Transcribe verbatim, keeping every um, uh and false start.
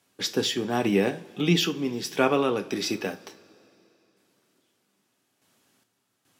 estacionària li subministrava l'electricitat.